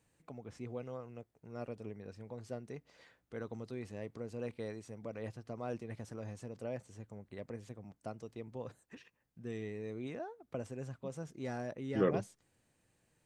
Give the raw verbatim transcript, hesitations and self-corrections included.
como que sí es bueno una, una retroalimentación constante, pero como tú dices, hay profesores que dicen, bueno, ya esto está mal, tienes que hacerlo desde cero otra vez, entonces como que ya precisa como tanto tiempo de, de vida para hacer esas cosas y, a- y Claro. además